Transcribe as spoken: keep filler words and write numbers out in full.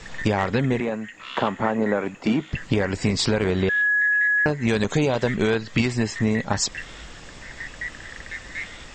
yardım berýän kampaniýalary diýip ýerli sinçiler belli. Ýöneki ýadam öz biznesini açyp